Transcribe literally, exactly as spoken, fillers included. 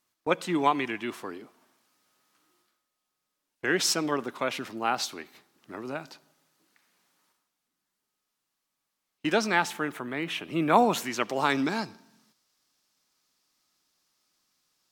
What do you want me to do for you? Very similar to the question from last week. Remember that? He doesn't ask for information. He knows these are blind men.